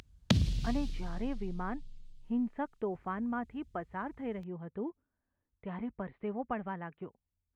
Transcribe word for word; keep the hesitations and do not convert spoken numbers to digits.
અને જ્યારે વિમાન હિંસક તોફાનમાંથી પસાર થઈ રહ્યું હતું ત્યારે પરસેવો પડવા લાગ્યો.